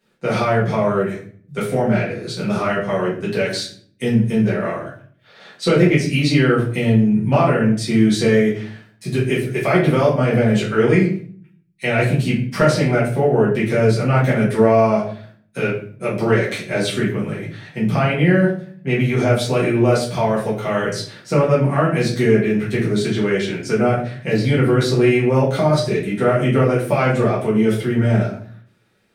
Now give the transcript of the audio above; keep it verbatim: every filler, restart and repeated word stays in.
the higher powered the format is and the higher powered the decks in, in there are. So I think it's easier in Modern to say, to do, if, if I develop my advantage early and I can keep pressing that forward because I'm not going to draw a, a brick as frequently. In Pioneer, maybe you have slightly less powerful cards. Some of them aren't as good in particular situations. They're not as universally well costed. You draw you draw that five drop when you have three mana.